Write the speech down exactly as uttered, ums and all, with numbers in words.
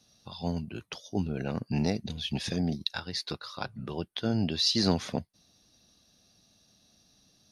Parent de Tromelin naît dans une famille aristocrate bretonne de six enfants.